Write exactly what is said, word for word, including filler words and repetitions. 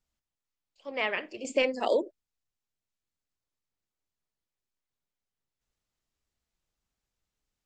Hôm nào rảnh chị đi xem thử.